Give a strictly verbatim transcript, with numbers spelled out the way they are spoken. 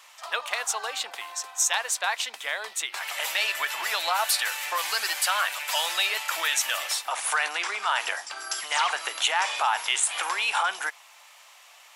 No cancellation fees, satisfaction guaranteed. And made with real lobster for a limited time, only at Quiznos. A friendly reminder, now that the jackpot is three hundred...